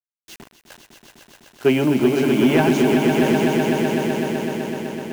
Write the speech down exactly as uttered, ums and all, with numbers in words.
그 이유는 이것을 이해할 수 있습니다.